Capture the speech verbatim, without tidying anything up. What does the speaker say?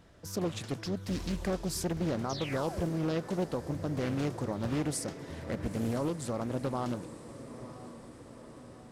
Ostalo ćete čuti i kako Srbija nabavlja opremu i lekove tokom pandemije koronavirusa. Epidemiolog Zoran Radovanov.